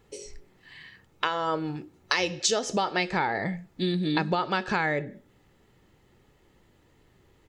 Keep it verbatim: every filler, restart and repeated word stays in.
Um, I just bought my car. Mm-hmm. I bought my car